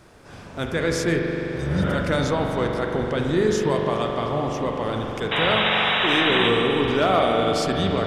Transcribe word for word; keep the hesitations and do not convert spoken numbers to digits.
Intéressé de huit à quinze ans, il faut être accompagné, soit par un parent, soit par un éducateur. Et euh, au-delà, euh, c'est libre.